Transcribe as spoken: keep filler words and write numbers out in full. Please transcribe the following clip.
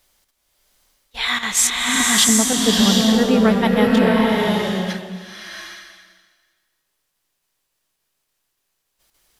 Yes. Oh my gosh, another good one. Kirby right back at you.